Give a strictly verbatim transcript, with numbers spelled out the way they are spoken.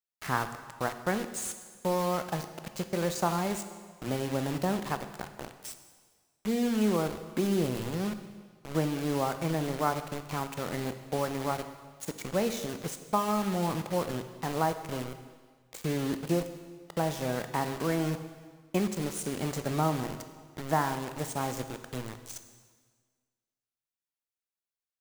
have preference for a particular size. Many women don't have a preference. Who you are being when you are in an erotic encounter or an erotic situation is far more important and likely to give pleasure and bring intimacy into the moment than the size of your penis.